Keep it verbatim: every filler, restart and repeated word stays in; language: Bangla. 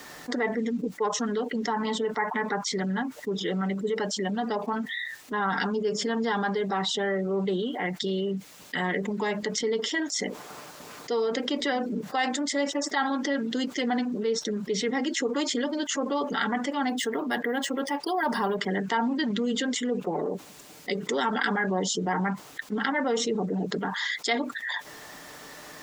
তো ব্যাডমিন্টন খুব পছন্দ, কিন্তু আমি আসলে পার্টনার পাচ্ছিলাম না, খুঁজে মানে খুঁজে পাচ্ছিলাম না। তখন আমি দেখছিলাম যে আমাদের বাসার রোডেই আর কি এরকম কয়েকটা ছেলে খেলছে। তো কিছু কয়েকজন ছেলে খেলছে, তার মধ্যে দুই মানে বেশিরভাগই ছোটই ছিল, কিন্তু ছোট আমার থেকে অনেক ছোট, বাট ওরা ছোট থাকলেও ওরা ভালো খেলে। তার মধ্যে দুইজন ছিল বড়, একটু আমার বয়সী বা আমার আমার বয়সী হবে হয়তো বা, যাই হোক।